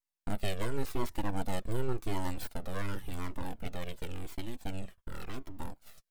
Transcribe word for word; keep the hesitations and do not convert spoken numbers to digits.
Окей, данный софт работает на Monkey Launch сто два и ламповый приборительный усилитель Redbox.